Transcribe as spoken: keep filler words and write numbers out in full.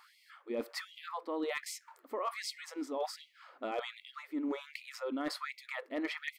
We have two Evolved Oleax, for obvious reasons also. Uh, I mean, Eolivian Wing is a nice way to get energy back